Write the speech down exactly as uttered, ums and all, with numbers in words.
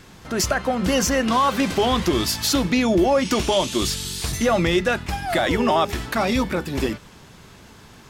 Está com dezenove pontos, subiu oito pontos. E Almeida caiu nove. Caiu para trinta e